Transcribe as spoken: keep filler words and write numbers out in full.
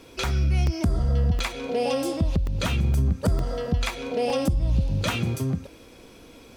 Baby, baby.